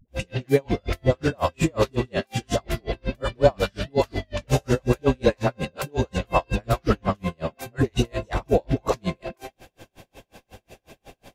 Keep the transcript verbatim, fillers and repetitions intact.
原文要知道需要的纠结是少数，而不要的是多数。同时，回收一类产品的多个型号才能顺畅运营，而这些假货不可避免。